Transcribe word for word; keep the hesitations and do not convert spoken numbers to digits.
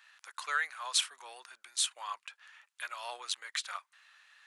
The clearinghouse for gold had been swamped, and all was mixed up.